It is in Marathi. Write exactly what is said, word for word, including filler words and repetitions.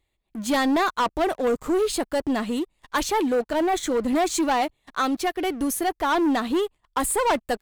ज्यांना आपण ओळखूही शकत नाही अशा लोकांना शोधण्याशिवाय आमच्याकडे दुसरं काम नाही असं वाटतं का?